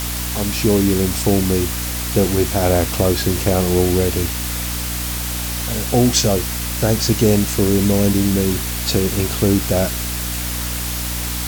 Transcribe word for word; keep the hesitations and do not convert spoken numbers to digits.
I'm sure you'll inform me that we've had our close encounter already. Uh, also, thanks again for reminding me to include that